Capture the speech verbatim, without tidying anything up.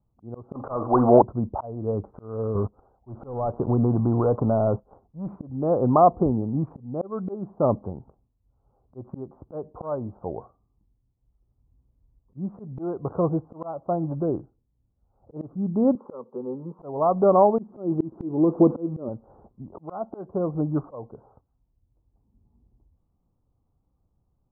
You know, sometimes we want to be paid extra, or we feel like that we need to be recognized. You should, ne- in my opinion, you should never do something that you expect praise for. You should do it because it's the right thing to do. And if you did something and you say, well, I've done all these things, these people, look what they've done. Right there tells me your focus.